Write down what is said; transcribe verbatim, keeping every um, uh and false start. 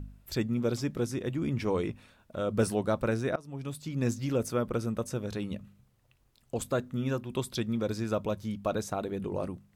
přední verzi Prezi Edu Enjoy bez loga Prezi a s možností nezdílet své prezentace veřejně. Ostatní za tuto střední verzi zaplatí padesát devět dolarů.